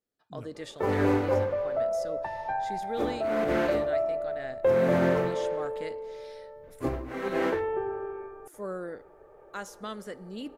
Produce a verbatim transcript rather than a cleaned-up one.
all the additional therapies and appointments. So she's really in, I think, on a niche market for, for us moms that need